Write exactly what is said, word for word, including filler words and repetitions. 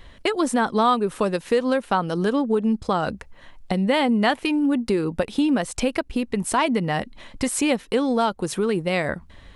It was not long before the fiddler found the little wooden plug, and then nothing would do but he must take a peep inside the nut to see if ill luck was really there.